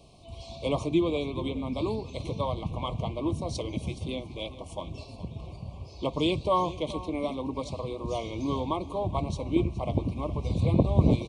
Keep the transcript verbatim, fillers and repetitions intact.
El objetivo del Gobierno andaluz es que todas las comarcas andaluzas se beneficien de estos fondos. Los proyectos que gestionarán los grupos de desarrollo rural en el nuevo marco van a servir para continuar potenciando